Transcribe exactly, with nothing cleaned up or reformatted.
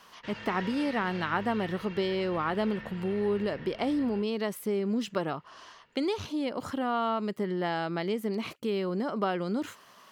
التعبير عن عدم الرغبة وعدم القبول بأي ممارسة مجبرة. من ناحية أخرى مثل ما لازم نحكي ونقبل ونرفض